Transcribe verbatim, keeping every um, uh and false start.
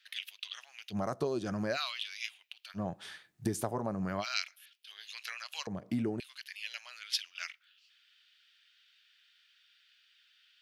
que el fotógrafo me tomara todo, ya no me daba. Y yo dije, puta, no, de esta forma no me va a dar. Tengo que encontrar una forma. Y lo único que tenía en la mano era el celular.